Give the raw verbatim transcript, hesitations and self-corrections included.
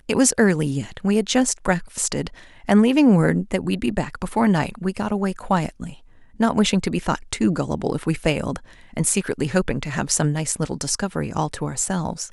It was early yet. We had just breakfasted, and leaving word that we'd be back before night, we got away quietly, not wishing to be thought too gullible if we failed, and secretly hoping to have some nice little discovery all to ourselves.